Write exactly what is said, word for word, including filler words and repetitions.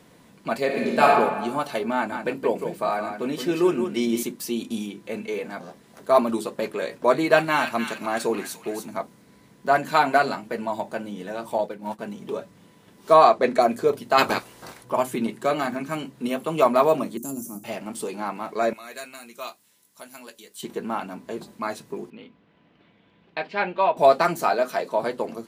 มาเทสเป็นกีตาร์โปร่งยี่ห้อไทมานะเป็นโปร่งไฟฟ้านะตัวนี้ชื่อรุ่น ดี สิบ ซี อี เอ็น เอ นะครับก็มาดูสเปคเลยบอดี้ด้านหน้าทำจากไม้โซลิดสปรูซนะครับด้านข้างด้านหลังเป็นมอฮอกกานีแล้วก็คอเป็นมอฮอกกานีด้วยก็เป็นการเคลือบกีตาร์แบบกรอสฟินิชก็งานค่อนข้างเนียบต้องยอมรับว่าเหมือนกีตาร์ราคาแพงนะสวยงามมากลายไม้ด้านหน้านี่ก็ค่อนข้างละเอียดชิดกันมากนะไอ้ไม้สปรูซนี่แอคชั่นก็พอตั้งสายแล้วไขคอให้ตรงก็